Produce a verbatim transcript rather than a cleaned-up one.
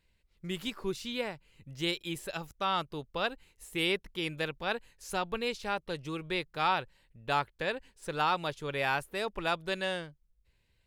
मिगी खुशी ऐ जे इस हफ्तांत उप्पर सेह्‌त केंदर पर सभनें शा तजुर्बेकार डाक्टर सलाह्-मशवरे आस्तै उपलब्ध न।